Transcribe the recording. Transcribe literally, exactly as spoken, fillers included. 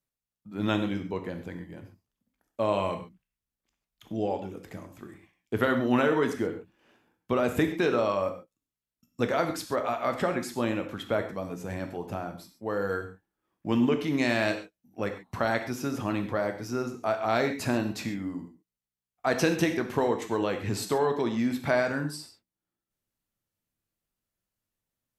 and I'm gonna do the bookend thing again. Uh, we'll all do it at the count of three. If everyone, when everybody's good. But I think that, uh, like I've expressed, I've tried to explain a perspective on this a handful of times, where when looking at like practices, hunting practices, I, I tend to, I tend to take the approach where like historical use patterns